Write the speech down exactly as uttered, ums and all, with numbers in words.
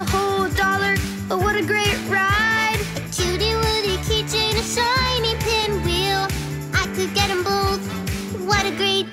A whole dollar, oh what a great ride! A Judy Woody keychain, a shiny pinwheel. I could get them both, what a great